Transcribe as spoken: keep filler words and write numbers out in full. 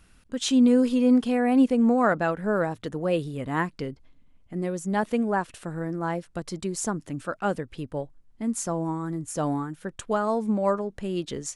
But she knew he didn't care anything more about her after the way he had acted, and there was nothing left for her in life but to do something for other people, and so on and so on for twelve mortal pages,